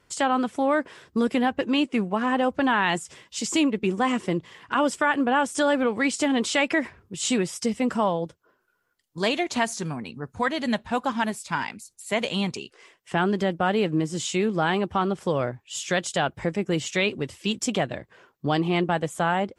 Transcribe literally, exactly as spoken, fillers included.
out on the floor, looking up at me through wide open eyes. She seemed to be laughing. I was frightened, but I was still able to reach down and shake her, but she was stiff and cold. Later testimony reported in the Pocahontas Times said Andy found the dead body of Missus Shue lying upon the floor, stretched out perfectly straight with feet together, one hand by the side